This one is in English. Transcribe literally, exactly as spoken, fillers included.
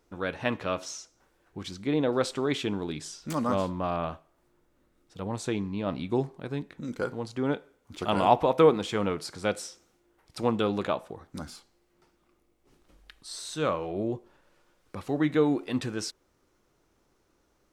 Red Handcuffs, which is getting a restoration release oh, nice. from, uh, I want to say Neon Eagle, I think. Okay. The one's doing it. I don't know. I'll, I'll throw it in the show notes because that's it's one to look out for. Nice. So, before we go into this